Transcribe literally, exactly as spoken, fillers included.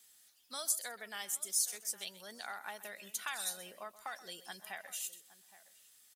Most urbanized districts of England are either entirely or partly unparished.